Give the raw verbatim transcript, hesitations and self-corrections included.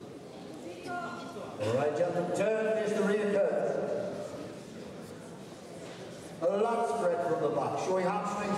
All right, gentlemen, turn, face the rear curve. A lot spread from the back, showing hamstrings.